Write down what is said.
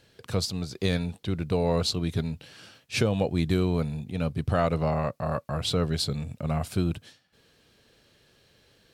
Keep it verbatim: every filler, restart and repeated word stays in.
customers in through the door so we can show them what we do and, you know, be proud of our, our, our service and, and our food.